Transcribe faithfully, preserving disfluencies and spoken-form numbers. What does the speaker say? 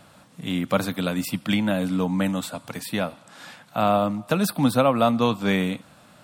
y parece que la disciplina es lo menos apreciado. Uh, tal vez comenzar hablando de